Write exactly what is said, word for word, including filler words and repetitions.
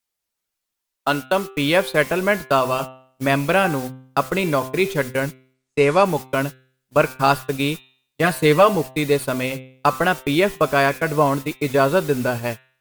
ਅੰਤਮ P F settlement ਦਾਅਵਾ ਮੈਂਬਰਾਂ ਨੂੰ ਆਪਣੀ ਨੌਕਰੀ ਛੱਡਣ, ਸੇਵਾ ਮੁੱਕਣ, ਬਰਖਾਸਤਗੀ ਜਾਂ ਸੇਵਾ ਮੁਕਤੀ ਦੇ ਸਮੇਂ ਆਪਣਾ ਪੀ ਐਫ ਬਕਾਇਆ ਕਢਵਾਉਣ ਦੀ ਇਜਾਜ਼ਤ ਦਿੰਦਾ ਹੈ।